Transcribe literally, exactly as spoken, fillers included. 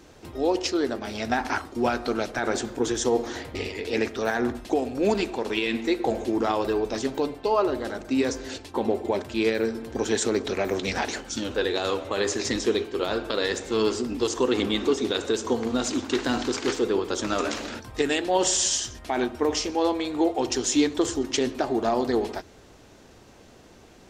ocho de la mañana a cuatro de la tarde. Es un proceso eh, electoral común y corriente, con jurado de votación, con todas las garantías como cualquier proceso electoral ordinario. Señor delegado, ¿cuál es el censo electoral para estos dos corregimientos y las tres comunas y qué tantos puestos de votación habrá? Tenemos para el próximo domingo ochocientos ochenta jurados de votación.